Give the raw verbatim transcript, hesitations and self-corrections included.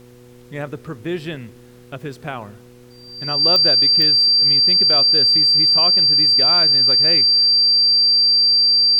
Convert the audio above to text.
You have the provision of his power. And I love that because, I mean, think about this. He's he's talking to these guys and he's like, hey,